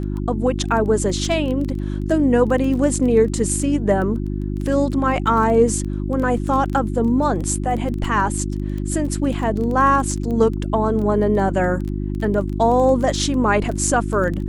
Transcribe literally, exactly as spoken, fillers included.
of which I was ashamed, though nobody was near to see them, filled my eyes when I thought of the months that had passed since we had last looked on one another, and of all that she might have suffered